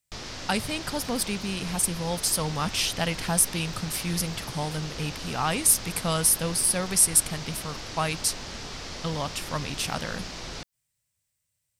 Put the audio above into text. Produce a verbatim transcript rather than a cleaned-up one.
I think Cosmos D B has evolved so much that it has been confusing to call them A P Is, because those services can differ quite a lot from each other.